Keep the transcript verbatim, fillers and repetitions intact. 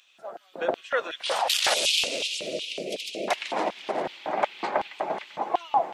But I'm sure the